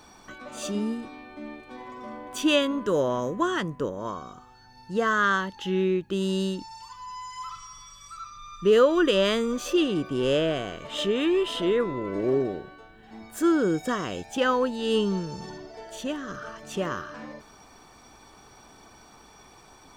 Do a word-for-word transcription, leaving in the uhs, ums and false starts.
七，千朵万朵压枝低，流连戏蝶时时舞，自在娇莺恰恰